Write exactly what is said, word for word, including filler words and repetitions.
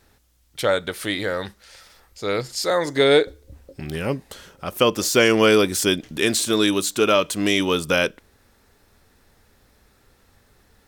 try to defeat him. So, sounds good. Yeah, I felt the same way. Like I said, instantly what stood out to me was that